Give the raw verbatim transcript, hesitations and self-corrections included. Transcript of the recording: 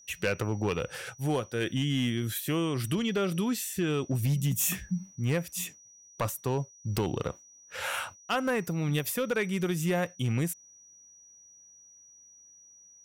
две тысячи пятого года. Вот, и все, жду не дождусь увидеть нефть по сто долларов. А на этом у меня все, дорогие друзья, и мы